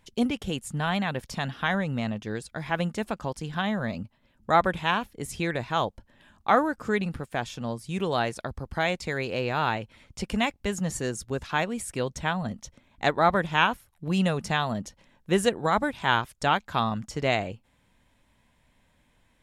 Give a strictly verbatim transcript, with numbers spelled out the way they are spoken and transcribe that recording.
indicates nine out of ten hiring managers are having difficulty hiring. Robert Half is here to help. Our recruiting professionals utilize our proprietary A I to connect businesses with highly skilled talent. At Robert Half, we know talent. Visit robert half dot com today.